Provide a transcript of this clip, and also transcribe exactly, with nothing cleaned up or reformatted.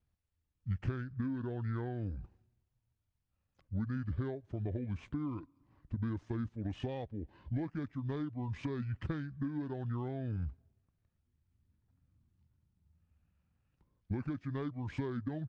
You can't do it on your own. We need help from the Holy Spirit to be a faithful disciple. Look at your neighbor and say, you can't do it on your own. Look at your neighbor and say, don't